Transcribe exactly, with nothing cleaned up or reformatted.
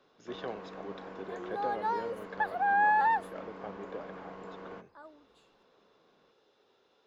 Sicherungsgurt hinter der Kletterer mehrere Karabiner, um sich alle paar Meter einhaken zu können.